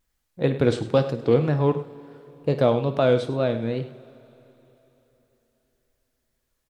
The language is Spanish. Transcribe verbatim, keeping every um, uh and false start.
el presupuesto. Entonces mejor que cada uno pague su vaina ahí.